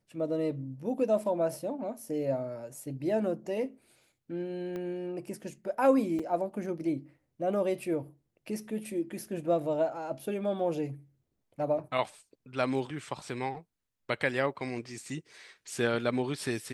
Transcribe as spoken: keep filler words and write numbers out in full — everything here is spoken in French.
Tu m'as donné beaucoup d'informations, hein, c'est euh, c'est bien noté. Hum, qu'est-ce que je peux... Ah oui, avant que j'oublie, la nourriture. Qu'est-ce que tu... qu'est-ce que je dois vra- absolument manger là-bas? Alors, f- de la morue, forcément. Bacalhau, comme on dit ici. C'est, euh, la morue, c'est, c'est